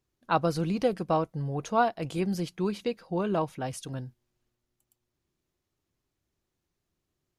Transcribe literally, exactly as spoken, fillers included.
Aber solider gebauten Motor ergeben sich durchweg hohe Laufleistungen.